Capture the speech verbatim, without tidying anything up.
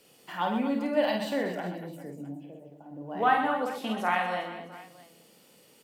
how you would do it. I'm sure, I mean, it's Disney, I'm sure they'd find a way. Well, I know with Kings Island,